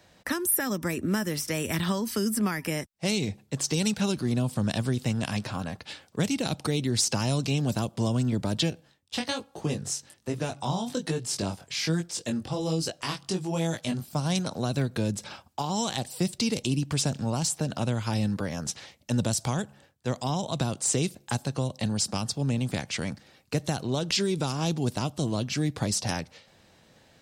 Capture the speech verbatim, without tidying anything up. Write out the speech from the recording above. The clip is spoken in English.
Come celebrate Mother's Day at Whole Foods Market. Hey, it's Danny Pellegrino from Everything Iconic. Ready to upgrade your style game without blowing your budget? Check out Quince. They've got all the good stuff, shirts and polos, activewear, and fine leather goods, all at fifty to eighty percent less than other high-end brands. And the best part? They're all about safe, ethical, and responsible manufacturing. Get that luxury vibe without the luxury price tag.